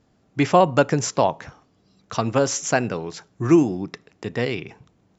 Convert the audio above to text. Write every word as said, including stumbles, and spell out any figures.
Before Birkenstock, Converse sandals ruled the day.